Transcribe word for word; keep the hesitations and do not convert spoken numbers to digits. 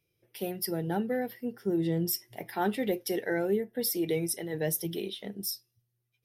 came to a number of conclusions that contradicted earlier proceedings and investigations.